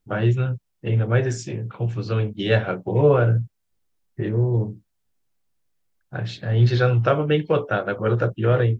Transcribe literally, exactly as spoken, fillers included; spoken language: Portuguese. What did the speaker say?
Mas, né, ainda mais essa confusão em guerra agora, eu acho, a Índia já não estava bem cotada, agora está pior ainda.